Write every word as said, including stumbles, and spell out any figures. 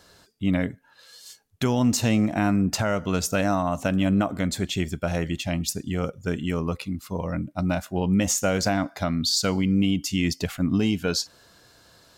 you know, daunting and terrible as they are, then you're not going to achieve the behavior change that you're that you're looking for, and, and therefore will miss those outcomes. So we need to use different levers.